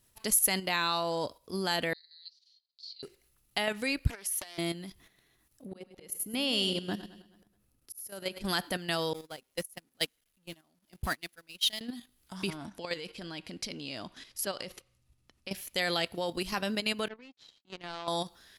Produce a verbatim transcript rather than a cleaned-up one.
to send out letters to every person with this name so they can let them know like this, like, you know, important information uh-huh. before they can like continue. So if if they're like, well, we haven't been able to reach, you know,